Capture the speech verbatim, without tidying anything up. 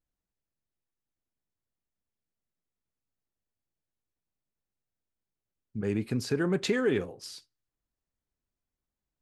Maybe consider materials.